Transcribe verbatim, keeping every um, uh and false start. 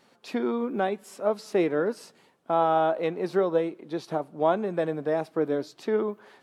two nights of Seders. Uh, in Israel, they just have one, and then in the diaspora, there's two.